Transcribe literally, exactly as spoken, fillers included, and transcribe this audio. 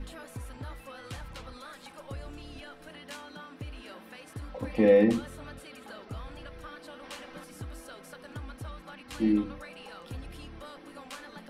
Ok. Sì.